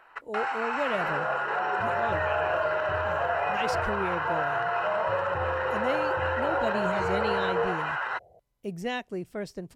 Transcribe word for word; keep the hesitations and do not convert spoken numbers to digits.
or, or whatever. Oh, nice career going. And they, nobody has any idea exactly, first and